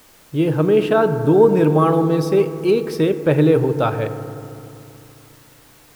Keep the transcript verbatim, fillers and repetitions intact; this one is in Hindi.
ये हमेशा दो निर्माणों में से एक से पहले होता है।